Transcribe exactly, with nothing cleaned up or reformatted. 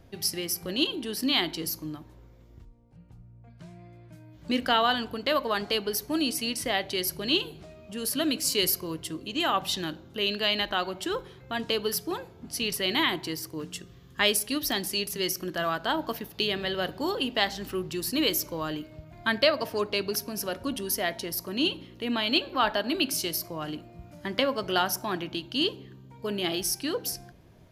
Cubes వేసుకొని జ్యూస్ని add చేసుకుందాం. మీరు కావాలనుకుంటే ఒక వన్ టేబుల్ స్పూన్ ఈ సీడ్స్ యాడ్ చేసుకొని జ్యూస్లో మిక్స్ చేసుకోవచ్చు. ఇది ఆప్షనల్, ప్లెయిన్గా అయినా తాగొచ్చు, వన్ టేబుల్ స్పూన్ సీడ్స్ అయినా యాడ్ చేసుకోవచ్చు. ఐస్ క్యూబ్స్ అండ్ సీడ్స్ వేసుకున్న తర్వాత ఒక ఫిఫ్టీ ఎంఎల్ వరకు ఈ ప్యాషన్ ఫ్రూట్ జ్యూస్ని వేసుకోవాలి. అంటే ఒక ఫోర్ టేబుల్ స్పూన్స్ వరకు జ్యూస్ యాడ్ చేసుకొని రిమైనింగ్ వాటర్ని మిక్స్ చేసుకోవాలి. అంటే ఒక గ్లాస్ క్వాంటిటీకి కొన్ని ఐస్ క్యూబ్స్,